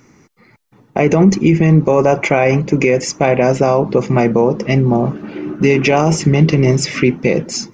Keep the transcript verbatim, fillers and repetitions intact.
I don't even bother trying to get spiders out of my boat anymore, they're just maintenance-free pets.